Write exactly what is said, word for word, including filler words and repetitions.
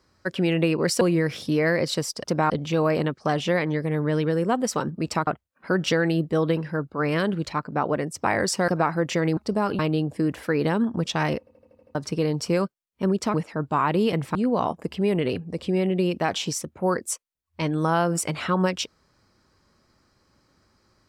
Our community, we're so you're here. It's just about a joy and a pleasure, and you're going to really, really love this one. We talk about her journey building her brand. We talk about what inspires her, about her journey, about finding food freedom, which I love to get into. And we talk with her body and you all, the community, the community that she supports and loves, and how much